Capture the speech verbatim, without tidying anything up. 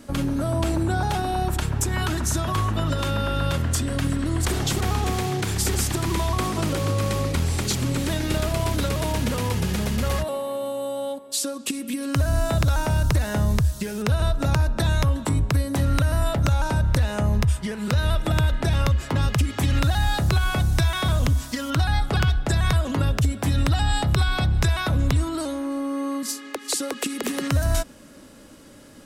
So keep your love.